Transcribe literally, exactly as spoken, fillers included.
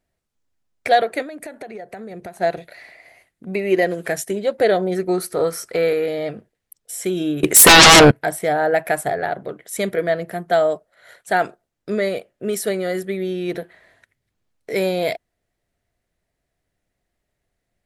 Claro que me encantaría también pasar, vivir en un castillo, pero mis gustos eh, sí se van hacia la casa del árbol. Siempre me han encantado. O sea, me, mi sueño es vivir, eh,